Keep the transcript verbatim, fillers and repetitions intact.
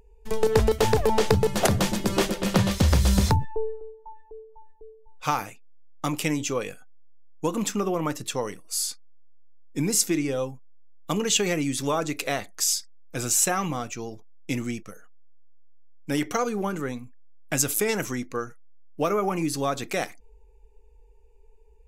Hi, I'm Kenny Gioia. Welcome to another one of my tutorials. In this video, I'm going to show you how to use Logic X as a sound module in Reaper. Now you're probably wondering, as a fan of Reaper, why do I want to use Logic X?